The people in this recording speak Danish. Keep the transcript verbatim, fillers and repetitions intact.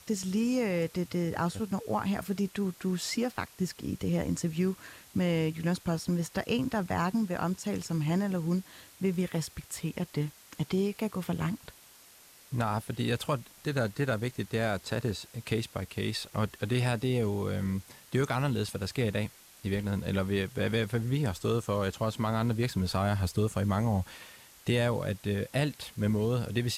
faktisk lige det, det afsluttende ord her, fordi du, du siger faktisk i det her interview med Jyllandsposten, hvis der er en, der hverken vil omtale som han eller hun, vil vi respektere det. Er det ikke at gå for langt? Nej, fordi jeg tror, det der, det der er vigtigt, det er at tage det case by case, og, og det her, det er jo øhm, det er jo ikke anderledes, hvad der sker i dag i virkeligheden, eller vi, hvad, hvad vi har stået for, og jeg tror også mange andre virksomhedsejere har stået for i mange år. Det er jo, at øh, alt med måde, og det vil